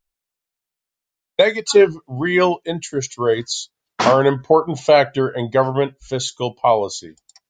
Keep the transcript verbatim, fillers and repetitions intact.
Negative real interest rates are an important factor in government fiscal policy.